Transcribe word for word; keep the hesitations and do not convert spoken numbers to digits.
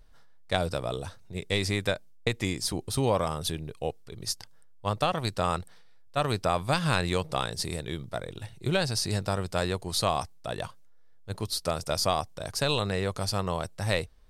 käytävällä, niin ei siitä eti su- suoraan synny oppimista, vaan tarvitaan, tarvitaan vähän jotain siihen ympärille. Yleensä siihen tarvitaan joku saattaja. Me kutsutaan sitä saattajaksi. Sellainen, joka sanoo, että hei,